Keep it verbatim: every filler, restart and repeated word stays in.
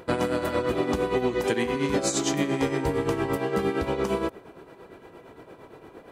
triste.